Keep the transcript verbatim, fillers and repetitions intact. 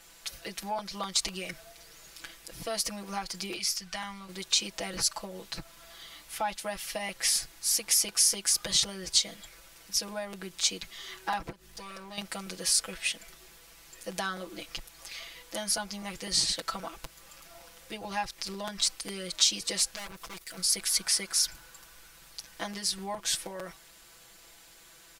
it won't launch the game. The first thing we will have to do is to download the cheat that is called FighterFX six six six Special Edition. It's a very good cheat. I'll put the link on the description, the download link. Then something like this should come up. We will have to launch the cheat, just double click on six six six, and this works for